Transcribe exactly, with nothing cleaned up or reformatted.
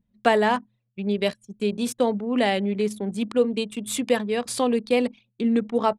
Pas là, l'université d'Istanbul a annulé son diplôme d'études supérieures sans lequel il ne pourra